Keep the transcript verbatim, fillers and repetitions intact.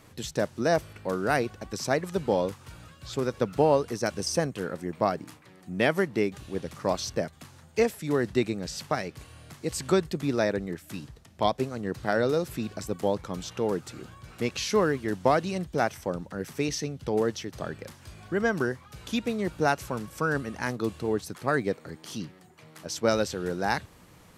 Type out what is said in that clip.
to step left or right at the side of the ball so that the ball is at the center of your body. Never dig with a cross step. If you are digging a spike, it's good to be light on your feet, popping on your parallel feet as the ball comes towards you. Make sure your body and platform are facing towards your target. Remember, keeping your platform firm and angled towards the target are key, as well as a relaxed,